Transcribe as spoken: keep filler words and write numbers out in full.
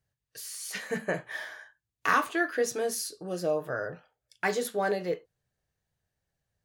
After Christmas was over, I just wanted it